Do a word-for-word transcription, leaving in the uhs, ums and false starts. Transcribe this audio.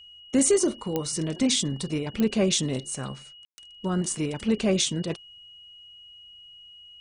This is of course in addition to the application itself. Once the application dead